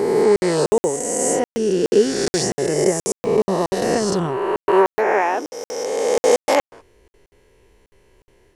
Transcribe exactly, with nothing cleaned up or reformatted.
eight percent of deaths involve fentanyl.